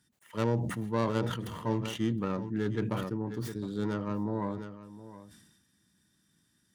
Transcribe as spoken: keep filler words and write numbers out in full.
Vraiment pouvoir être tranquille, bah, les départementaux, c'est généralement, heu